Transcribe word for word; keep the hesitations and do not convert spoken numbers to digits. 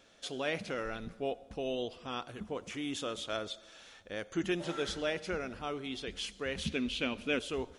letter and what Paul, ha- what Jesus has uh, put into this letter and how he's expressed himself there. So